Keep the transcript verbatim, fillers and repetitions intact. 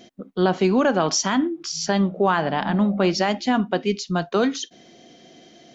La figura del sant s'enquadra en un paisatge amb petits matolls.